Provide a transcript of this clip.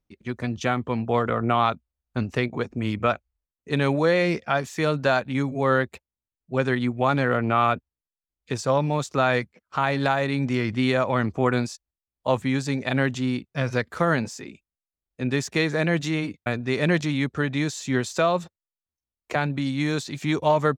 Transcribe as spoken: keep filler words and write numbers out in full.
you can jump on board or not and think with me. But in a way, I feel that your work, whether you want it or not, is almost like highlighting the idea or importance of using energy as a currency. In this case, energy, uh, the energy you produce yourself can be used if you over